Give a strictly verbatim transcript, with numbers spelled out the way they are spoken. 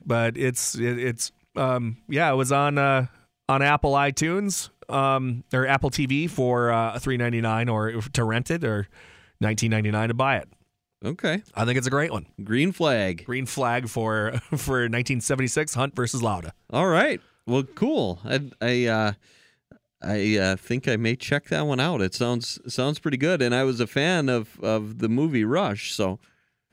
but it's it, it's um, yeah, it was on uh, on Apple iTunes um, or Apple T V for uh, three ninety-nine, or to rent it, or nineteen ninety-nine to buy it. Okay, I think it's a great one. Green flag. Green flag for for nineteen seventy-six Hunt versus Lauda. All right. Well, cool. I I uh, I uh, think I may check that one out. It sounds sounds pretty good, and I was a fan of, of the movie Rush. So